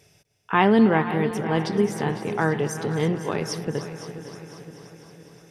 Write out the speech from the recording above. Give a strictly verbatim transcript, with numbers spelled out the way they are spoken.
Island Records allegedly sent the artist an invoice for the